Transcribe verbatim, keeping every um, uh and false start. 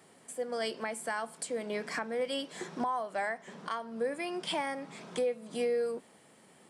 Assimilate myself to a new community. Moreover, um, moving can give you